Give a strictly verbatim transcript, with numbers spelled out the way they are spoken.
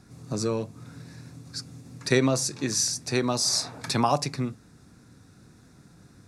Also Themas ist Themas, Thematiken